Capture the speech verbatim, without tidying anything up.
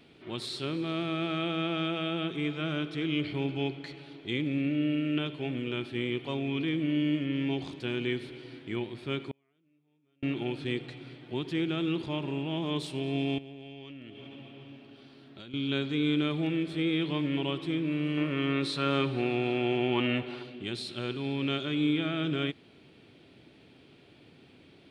والسماء ذات الحبك إنكم لفي قول مختلف يؤفك عنه من أفك قتل الخراصون الذين هم في غمرة ساهون يسألون أيان